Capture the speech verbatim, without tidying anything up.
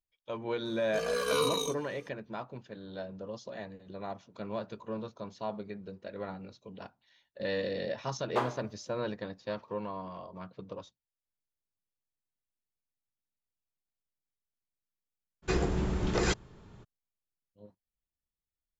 طب والاخبار كورونا ايه كانت معاكم في الدراسه؟ يعني اللي انا عارفه كان وقت كورونا ده كان صعب جدا تقريبا على الناس كلها. آه، حصل ايه مثلا في السنه اللي كانت فيها كورونا معاك في الدراسه؟ مم.